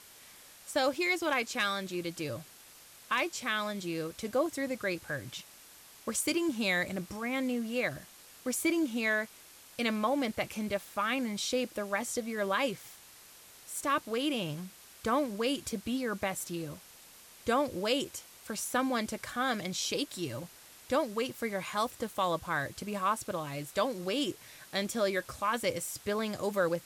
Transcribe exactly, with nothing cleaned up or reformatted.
So here's what I challenge you to do. I challenge you to go through the Great Purge. We're sitting here in a brand new year. We're sitting here in a moment that can define and shape the rest of your life. Stop waiting. Don't wait to be your best you. Don't wait for someone to come and shake you. Don't wait for your health to fall apart, to be hospitalized. Don't wait until your closet is spilling over with